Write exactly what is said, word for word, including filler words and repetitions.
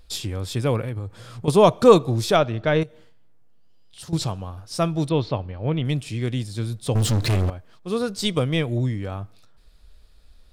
写哦，写在我的 app。我说啊，个股下跌该出场嘛，三步骤扫描。我里面举一个例子，就是中枢 K Y。我说这基本面无语啊。